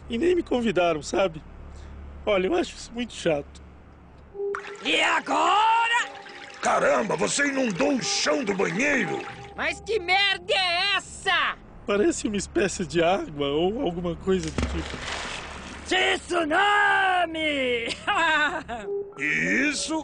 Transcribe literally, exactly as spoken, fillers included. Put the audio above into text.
e nem me convidaram, sabe? Olha, eu acho isso muito chato. E agora? Caramba, você inundou o chão do banheiro! Mas que merda é essa? Parece uma espécie de água ou alguma coisa do tipo. Tsunami! Isso